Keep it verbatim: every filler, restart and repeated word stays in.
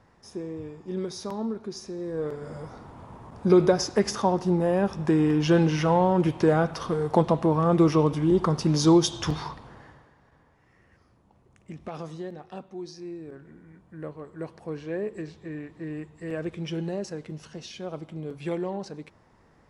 Il me semble que c'est euh, l'audace extraordinaire des jeunes gens du théâtre contemporain d'aujourd'hui quand ils osent tout. Ils parviennent à imposer leur, leur projet et, et, et, et avec une jeunesse, avec une fraîcheur, avec une violence, avec